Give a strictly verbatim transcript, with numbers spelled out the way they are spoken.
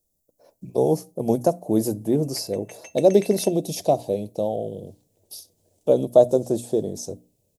Nossa, é muita coisa, Deus do céu. Ainda bem que eu não sou muito de café, então pra- não faz tanta diferença.